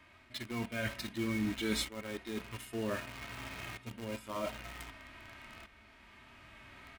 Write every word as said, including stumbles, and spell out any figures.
to go back to doing just what I did before, the boy thought.